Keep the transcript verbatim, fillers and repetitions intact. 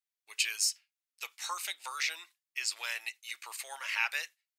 which is the perfect version is when you perform a habit